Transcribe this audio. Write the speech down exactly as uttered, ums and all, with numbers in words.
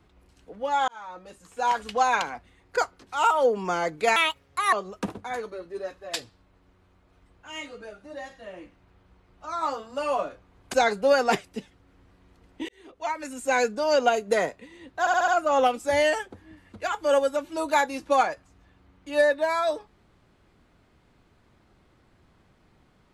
Why, Mister Socks? Why? Come, oh my God! Oh, I ain't gonna be able to do that thing. I ain't gonna be able to do that thing. Oh Lord, Socks, do it like that. Why, Mister Socks, do it like that? Uh, that's all I'm saying. Y'all thought it was a fluke out these parts, you know?